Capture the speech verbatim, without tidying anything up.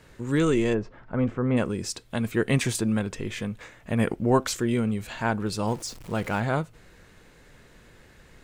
Really is. I mean, for me at least. And if you're interested in meditation and it works for you and you've had results like I have,